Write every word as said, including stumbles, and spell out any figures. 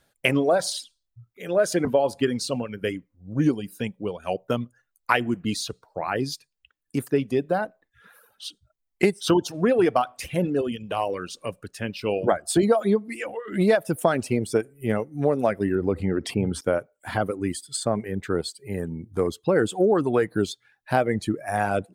unless unless it involves getting someone they really think will help them, I would be surprised if they did that. It's, so it's really about ten million dollars of potential. Right. So you got, you you have to find teams that, you know, more than likely you're looking for teams that have at least some interest in those players, or the Lakers having to add